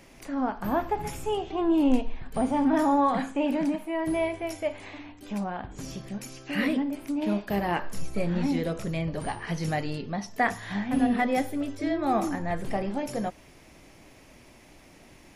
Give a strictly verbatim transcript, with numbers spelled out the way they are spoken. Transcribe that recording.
そう、慌ただしい日にお邪魔をしているんですよね、先生。今日は始業式なんですね。はい、今日からにせんにじゅうろくねんどが始まりました。はい、あの春休み中も、うん、あの預かり保育の